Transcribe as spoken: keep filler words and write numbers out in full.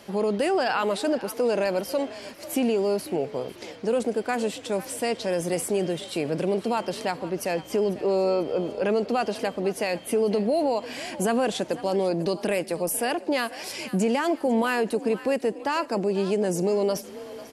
Городили, а машини пустили реверсом вцілілою смугою. Дорожники кажуть, що все через рясні дощі. Відремонтувати шлях обіцяють ціло... ремонтувати шлях обіцяють цілодобово, завершити планують до третього серпня. Ділянку мають укріпити так, аби її не змило на